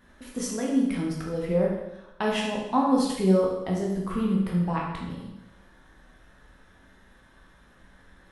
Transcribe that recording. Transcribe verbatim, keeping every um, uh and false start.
If this lady comes to live here, I shall almost feel as if the Queen had come back to me.